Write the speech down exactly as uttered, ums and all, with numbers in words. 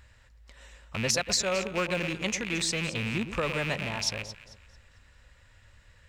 On this episode, we're going to be introducing a new program at NASA